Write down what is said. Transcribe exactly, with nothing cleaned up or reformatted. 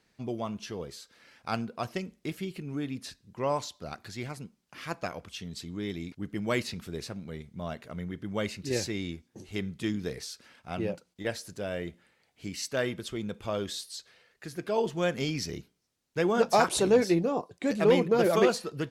number one choice. And I think if he can really t- grasp that, because he hasn't had that opportunity really. We've been waiting for this, haven't we, Mike? I mean, we've been waiting to yeah. see him do this. And yeah. yesterday, he stayed between the posts because the goals weren't easy. They weren't no, absolutely not. Good I Lord, mean, no. The first, I mean, the